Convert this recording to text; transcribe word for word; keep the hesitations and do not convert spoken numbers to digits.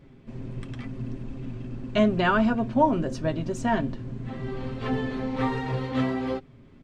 And now I have a poem that's ready to send.